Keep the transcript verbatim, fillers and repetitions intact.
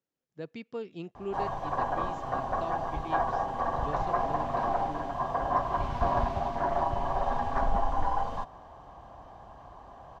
The people included in the list are Tom Phillips, Joseph Low and Khoo Teck Puat.